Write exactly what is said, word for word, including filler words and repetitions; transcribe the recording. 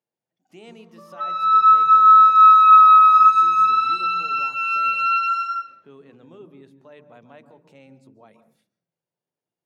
Danny decides to take a wife. He sees the beautiful Roxanne, who in the movie is played by Michael Caine's wife.